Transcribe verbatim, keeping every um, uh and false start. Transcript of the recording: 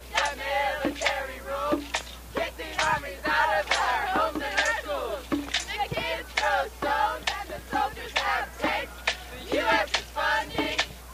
Get military rules. Kick the armies out of our homes and our schools. The kids throw stones and the soldiers have tanks. The U S is funding